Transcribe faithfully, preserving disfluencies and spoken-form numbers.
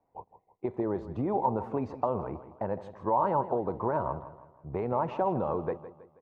If there is dew on the fleece only, and it's dry on all the ground, then I shall know that